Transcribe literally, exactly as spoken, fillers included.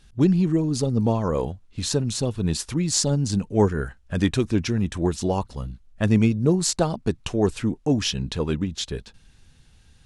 When he rose on the morrow, he set himself and his three sons in order, and they took their journey towards Lochlann, and they made no stop but tore through ocean till they reached it.